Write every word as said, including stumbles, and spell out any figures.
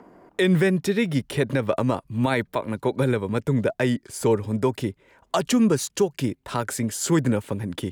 ꯏꯟꯚꯦꯟꯇꯔꯤꯒꯤ ꯈꯦꯠꯅꯕ ꯑꯃ ꯃꯥꯏ ꯄꯥꯛꯅ ꯀꯣꯛꯍꯜꯂꯕ ꯃꯇꯨꯡꯗ ꯑꯩ ꯁꯣꯔ ꯍꯣꯟꯗꯣꯛꯈꯤ꯫ ꯑꯆꯨꯝꯕ ꯁ꯭ꯇꯣꯛꯀꯤ ꯊꯥꯛꯁꯤꯡ ꯁꯣꯏꯗꯅ ꯐꯪꯍꯟꯈꯤ꯫